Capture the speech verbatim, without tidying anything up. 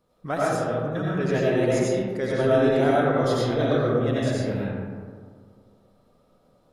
Va ser un empresari d'èxit que es va dedicar a promocionar l'economia nacional.